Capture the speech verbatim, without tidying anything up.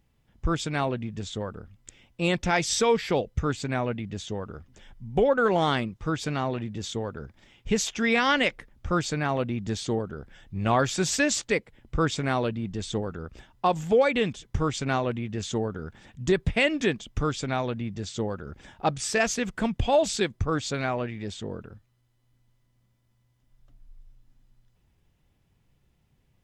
personality disorder, antisocial personality disorder, borderline personality disorder, histrionic personality disorder, narcissistic personality disorder, avoidant personality disorder, dependent personality disorder, obsessive compulsive personality disorder.